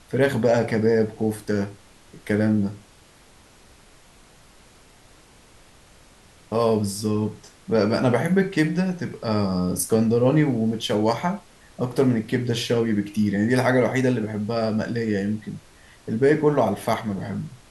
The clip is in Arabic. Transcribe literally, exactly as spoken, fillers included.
فراخ بقى، كباب، كفتة، الكلام ده. اه بالظبط، ب- ب- انا بحب الكبدة تبقى اسكندراني ومتشوحة اكتر من الكبدة الشاوي بكتير، يعني دي الحاجة الوحيدة اللي بحبها مقلية يمكن. الباقي كله على الفحم بحبه.